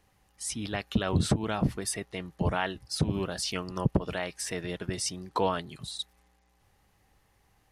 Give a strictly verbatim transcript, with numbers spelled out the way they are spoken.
Si la clausura fuese temporal, su duración no podrá exceder de cinco años.